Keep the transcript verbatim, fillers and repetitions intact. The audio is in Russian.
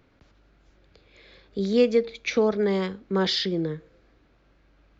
едет черная машина